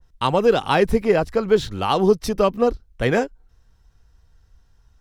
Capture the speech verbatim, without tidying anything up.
আমাদের আয় থেকে আজকাল বেশ লাভ হচ্ছে তো আপনার, তাই না?